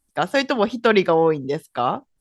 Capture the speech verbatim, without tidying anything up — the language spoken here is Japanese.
か、それとも一人が多いんですか？